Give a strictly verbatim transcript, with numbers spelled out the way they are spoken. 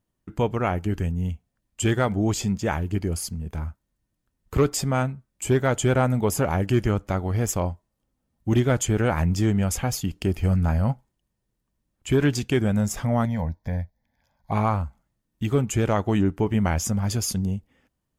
율법을 알게 되니 죄가 무엇인지 알게 되었습니다. 그렇지만 죄가 죄라는 것을 알게 되었다고 해서 우리가 죄를 안 지으며 살 수 있게 되었나요? 죄를 짓게 되는 상황이 올 때, 아, 이건 죄라고 율법이 말씀하셨으니